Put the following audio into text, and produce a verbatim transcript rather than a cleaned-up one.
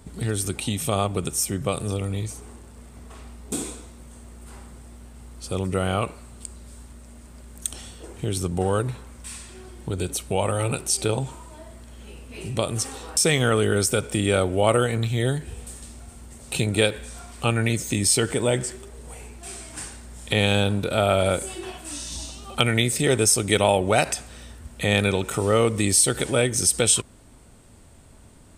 Here's the key fob with its three buttons underneath. So that'll dry out. Here's the board with its water on it still. Buttons. Saying earlier is that the uh, water in here can get underneath these circuit legs, and uh, underneath here this will get all wet and it'll corrode these circuit legs, especially